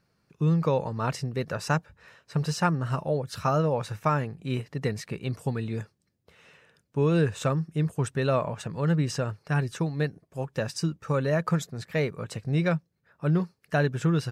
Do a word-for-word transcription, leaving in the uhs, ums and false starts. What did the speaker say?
Udengård og Martin Winther Zapp, som tilsammen har over tredive års erfaring i det danske impro-miljø. Både som impro-spillere og som undervisere, der har de to mænd brugt deres tid på at lære kunstens greb og teknikker, og nu der er det besluttet sig